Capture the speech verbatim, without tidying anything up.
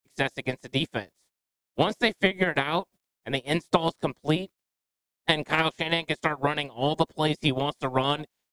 success against the defense. Once they figure it out and the install is complete and Kyle Shanahan can start running all the plays he wants to run